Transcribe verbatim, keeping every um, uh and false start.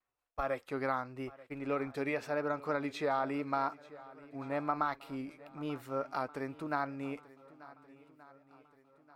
parecchio grandi, quindi loro in teoria sarebbero ancora liceali, ma un Emma Mackey Miv a trentuno anni